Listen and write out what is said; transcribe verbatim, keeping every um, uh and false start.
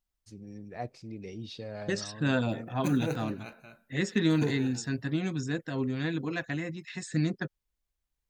الاكل، العيشه، تحس نقعد آه، يعني. هقول لك هقول لك تحس اليون... السانتوريني بالذات او اليونان اللي بقول لك عليها دي، تحس ان انت